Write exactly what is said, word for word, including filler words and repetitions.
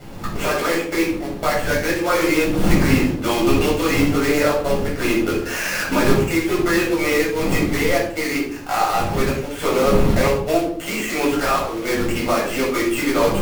Praticamente por parte da grande maioria dos ciclistas, dos motoristas em relação aos ciclistas. Mas eu fiquei surpreso mesmo de ver aquele, a, a coisa funcionando. Eram pouquíssimos carros mesmo que invadiam, eu estive na última